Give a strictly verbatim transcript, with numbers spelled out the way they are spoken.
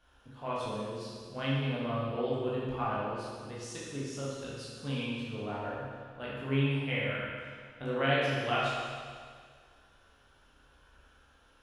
The causeway was winding among old wooden piles, with a sickly substance clinging to the latter, like green hair, and the rags of last